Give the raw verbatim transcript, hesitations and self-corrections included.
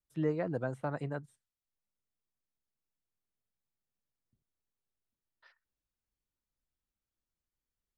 gel de ben sana inat